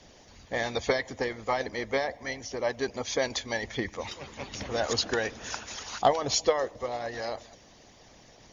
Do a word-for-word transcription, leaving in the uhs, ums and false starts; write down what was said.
And the fact that they invited me back means that I didn't offend too many people. So that was great. I want to start by uh,